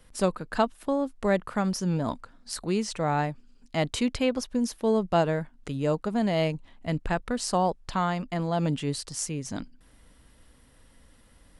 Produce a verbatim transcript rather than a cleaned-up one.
Soak a cupful of breadcrumbs in milk, squeeze dry, add two tablespoons of butter, the yolk of an egg, and pepper, salt, thyme, and lemon juice to season.